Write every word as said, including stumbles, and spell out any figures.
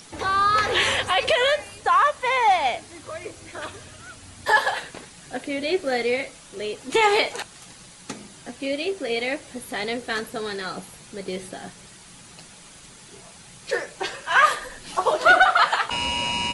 Oh, I couldn't stop it! Recording stuff. A few days later, late, damn it! A few days later, Poseidon found someone else, Medusa.